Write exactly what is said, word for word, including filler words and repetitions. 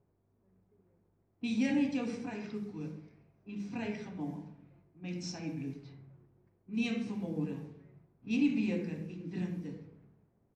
Die Here het jou vrygekoop en vrygemaak met sy bloed. Neem vanmôre hierdie beker en drink dit